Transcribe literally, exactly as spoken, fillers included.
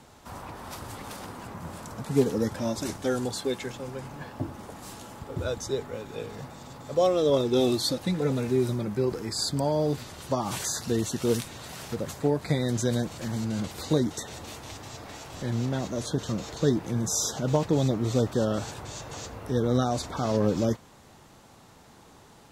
I forget what they call it. It's like a thermal switch or something. But that's it right there. I bought another one of those, so I think what I'm going to do is I'm going to build a small box, basically, with like four cans in it and then a plate. And mount that switch on a plate. And it's, I bought the one that was like, uh, it allows power. It like